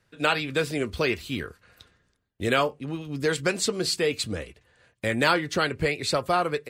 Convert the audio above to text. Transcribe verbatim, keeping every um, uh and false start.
not even doesn't even play it here. You know, there's been some mistakes made, and now you're trying to paint yourself out of it.